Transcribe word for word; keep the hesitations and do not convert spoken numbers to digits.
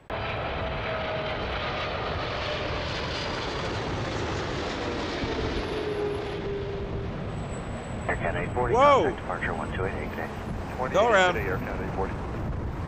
Air Canada eight forty, whoa! Departure one two eight, eight today. Go around. Air Canada eight forty.